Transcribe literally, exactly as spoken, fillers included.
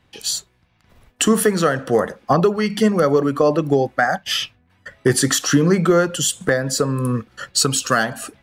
Two things are important. On the weekend, we have what we call the gold match. It's extremely good to spend some some strength